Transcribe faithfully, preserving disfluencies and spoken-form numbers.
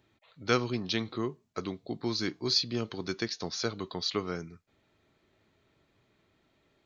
Davorin Jenko a donc composé aussi bien pour des textes en serbe qu'en slovène.